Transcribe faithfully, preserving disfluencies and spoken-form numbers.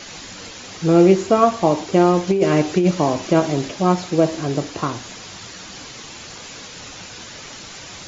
Marisa Hotel V I P Hotel and Tuas West Underpass.